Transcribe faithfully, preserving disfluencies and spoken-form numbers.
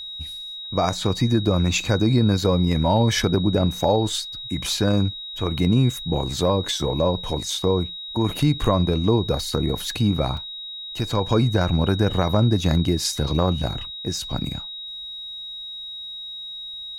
و اساتید دانشکده نظامی ما شده بودن فاست، ایبسن، تورگنیف، بالزاک، زولا، تولستوی، گورکی، پراندلو، داستایوفسکی و کتاب‌هایی در مورد روند جنگ استقلال در اسپانیا.